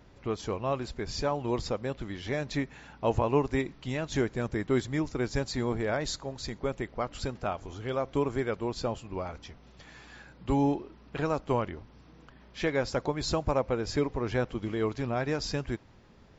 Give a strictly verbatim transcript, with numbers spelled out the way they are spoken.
Profissional especial no orçamento vigente ao valor de quinhentos e oitenta e dois mil, trezentos e um reais com cinquenta e quatro centavos. Relator, vereador Celso Duarte. Do relatório. Chega a esta comissão para aparecer o projeto de lei ordinária cento e